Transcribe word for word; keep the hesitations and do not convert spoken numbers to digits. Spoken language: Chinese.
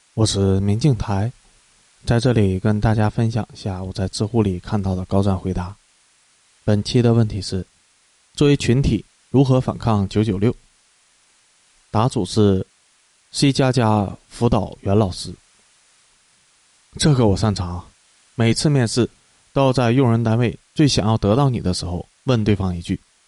我是明镜台，在这里跟大家分享一下我在知乎里看到的高赞回答。本期的问题是：作为群体如何反抗九九六？答主是 C 加加辅导袁老师。这个我擅长，每次面试都要在用人单位最想要得到你的时候问对方一句：